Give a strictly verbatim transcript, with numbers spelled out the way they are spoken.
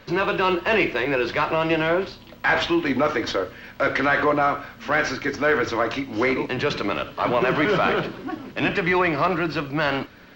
Never done anything that has gotten on your nerves? Absolutely nothing, sir. Uh, can I go now? Francis gets nervous if I keep waiting. In just a minute. I want every fact. In interviewing hundreds of men,